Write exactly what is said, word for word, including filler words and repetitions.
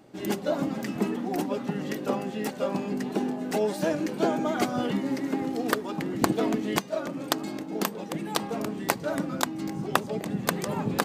Gitão, uva do gitão, gitão, por Santa Maria. Uva do gitão, gitão, uva do gitão, gitão, uva do gitão, gitão.